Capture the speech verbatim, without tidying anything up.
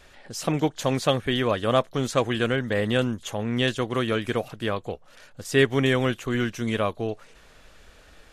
삼국 정상회의와 연합군사훈련을 매년 정례적으로 열기로 합의하고 세부 내용을 조율 중이라고